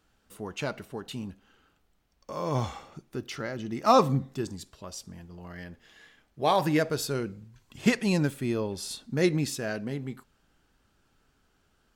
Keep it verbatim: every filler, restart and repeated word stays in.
For chapter fourteen, oh, the tragedy of Disney's Plus Mandalorian. While the episode hit me in the feels, made me sad, made me